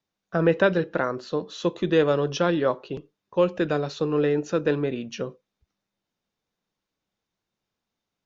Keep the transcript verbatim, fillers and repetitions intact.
A metà del pranzo socchiudevano già gli occhi, colte dalla sonnolenza del meriggio.